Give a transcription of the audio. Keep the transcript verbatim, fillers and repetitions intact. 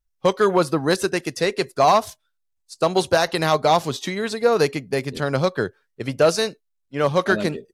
Hooker was the risk that they could take. If Goff stumbles back in how Goff was two years ago, they could they could yeah. turn to Hooker. If he doesn't, you know, Hooker like can it.